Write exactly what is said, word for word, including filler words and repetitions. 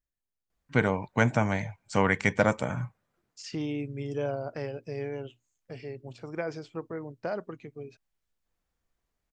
pero cuéntame sobre qué trata. Sí, mira, eh, Ever, eh, muchas gracias por preguntar, porque pues